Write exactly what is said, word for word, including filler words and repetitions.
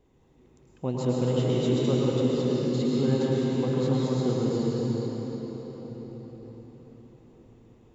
Once your connection is restored, which is synchronized with Microsoft service.